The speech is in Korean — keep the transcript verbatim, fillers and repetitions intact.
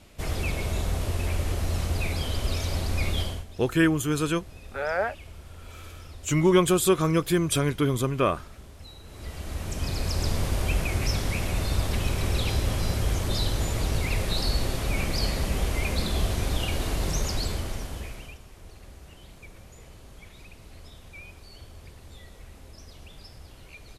오케이 운수회사죠? 네. 중구경찰서 강력팀 장일도 형사입니다.